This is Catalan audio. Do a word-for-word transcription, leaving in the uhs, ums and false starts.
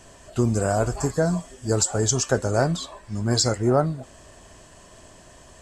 Tundra àrtica i als Països Catalans només arriben